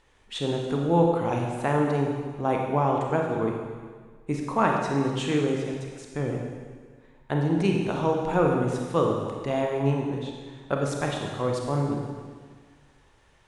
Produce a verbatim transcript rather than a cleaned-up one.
Of the war cry sounding like wild revelry is quite in the true Asiatic spirit, and indeed the whole poem is full of the daring English of a special correspondent.